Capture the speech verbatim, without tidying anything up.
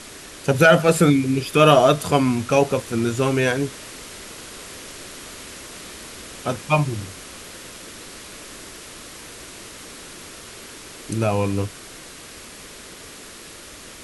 طب تعرف اصلا إن المشتري اضخم كوكب في النظام يعني؟ اضخمهم. لا والله.